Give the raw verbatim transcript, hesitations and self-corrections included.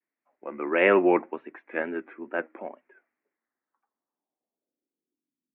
when the railroad was extended to that point.